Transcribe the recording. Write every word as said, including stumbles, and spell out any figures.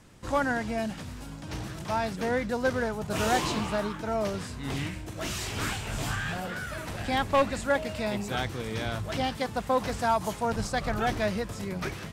Corner again. Vi is very deliberate with the directions that he throws. Mm-hmm. uh, can't focus Rekka Ken. Exactly, yeah. Can't get the focus out before the second Rekka hits you.